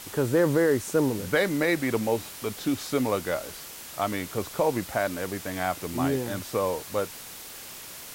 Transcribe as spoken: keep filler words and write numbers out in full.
Because they're very similar. They may be the most, the two similar guys. I mean, because Kobe patented everything after Mike. Yeah. And so, but